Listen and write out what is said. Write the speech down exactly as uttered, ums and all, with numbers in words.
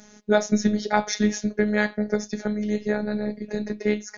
Lassen Sie mich abschließend bemerken, dass die Familie hier an einer Identitätskrise